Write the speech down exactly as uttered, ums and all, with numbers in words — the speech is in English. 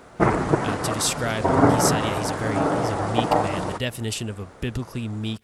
uh, to describe Isaiah. He's a very, he's a meek man, the definition of a biblically meek